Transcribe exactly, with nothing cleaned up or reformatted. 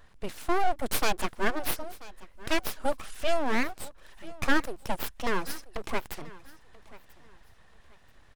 Before you decide Jack Robinson, catch hook few rounds and cut in catch class and practice.